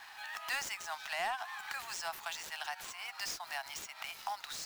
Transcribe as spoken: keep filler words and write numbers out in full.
Deux exemplaires que vous offre Gisèle Ratier de son dernier C D En douceur.